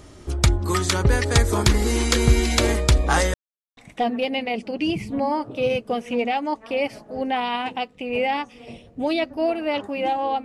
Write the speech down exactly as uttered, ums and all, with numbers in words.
También en el turismo, que consideramos que es una actividad muy acorde al cuidado